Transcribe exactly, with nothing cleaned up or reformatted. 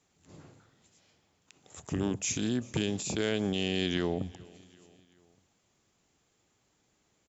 включи пенсионериум